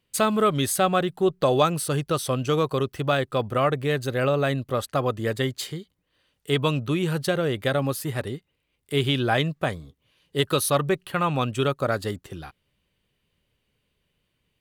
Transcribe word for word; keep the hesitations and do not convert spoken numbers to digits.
ଆସାମର ମିସାମାରିକୁ ତୱାଙ୍ଗ ସହିତ ସଂଯୋଗ କରୁଥିବା ଏକ ବ୍ରଡଗେଜ୍ ରେଳ ଲାଇନ ପ୍ରସ୍ତାବ ଦିଆଯାଇଛି ଏବଂ ଦୁଇ ହଜାର ଏଗାର ମସିହାରେ ଏହି ଲାଇନ ପାଇଁ ଏକ ସର୍ବେକ୍ଷଣ ମଞ୍ଜୁର କରାଯାଇଥିଲା ।